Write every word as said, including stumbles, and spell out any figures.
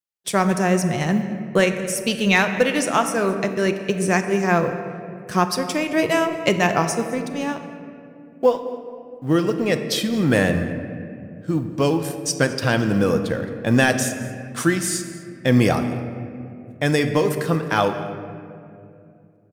traumatized man, like, speaking out, but it is also, I feel like, exactly how cops are trained right now, and that also freaked me out. Well, we're looking at two men who both spent time in the military, and that's Kreese and Miyagi. And they both come out